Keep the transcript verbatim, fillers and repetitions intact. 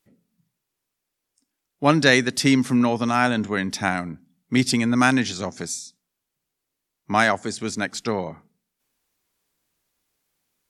One day, the team from Northern Ireland were in town, meeting in the manager's office. My office was next door.